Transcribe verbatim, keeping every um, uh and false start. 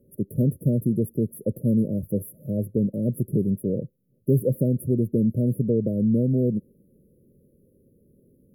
the Kent County District's Attorney Office has been advocating for. This offense would have been punishable by no more than